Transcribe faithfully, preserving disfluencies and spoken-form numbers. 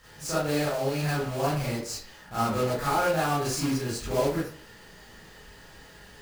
Sunday only had one hit, uh, but Mercado now in the season is twelve for